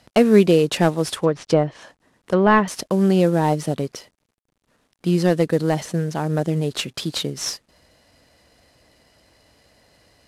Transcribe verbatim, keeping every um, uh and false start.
Every day travels towards death. The last only arrives at it. These are the good lessons our Mother Nature teaches.